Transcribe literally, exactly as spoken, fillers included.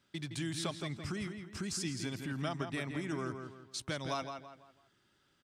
to do something pre preseason. If you remember, Dan Wiederer spent a lot